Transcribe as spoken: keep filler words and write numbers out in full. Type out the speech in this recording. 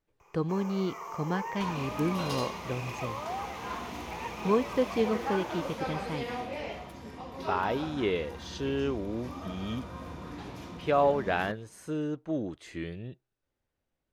共に細かに文を論ぜよ。もう一度中国語で聞いてください。白也诗无疑，飘然思不群。